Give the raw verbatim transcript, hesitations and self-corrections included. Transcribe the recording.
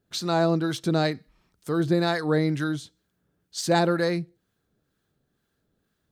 Bucks and Islanders tonight. Thursday night, Rangers. Saturday,